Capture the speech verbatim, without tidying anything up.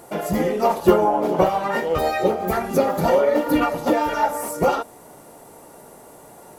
Als wir noch jung waren und man sagt heute noch, ja, das war